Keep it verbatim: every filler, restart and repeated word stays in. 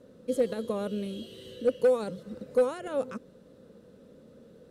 সেটা কর নেই কর কর